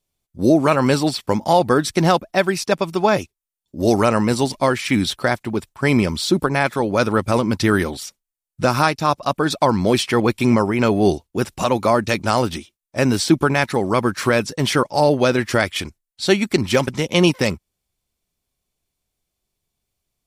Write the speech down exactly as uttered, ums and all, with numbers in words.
Wool Runner Mizzles from Allbirds can help every step of the way. Wool Runner Mizzles are shoes crafted with premium, supernatural weather-repellent materials. The high-top uppers are moisture-wicking merino wool with puddle guard technology. And the supernatural rubber treads ensure all-weather traction, so you can jump into anything.